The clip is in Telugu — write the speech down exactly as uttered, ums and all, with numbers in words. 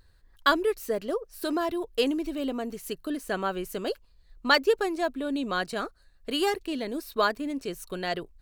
అమృత్సర్లో సుమారు ఎనిమిది వేల మంది సిక్కులు సమావేశమై, మధ్య పంజాబ్లోని మాఝా, రియార్కీలను స్వాధీనం చేసుకున్నారు.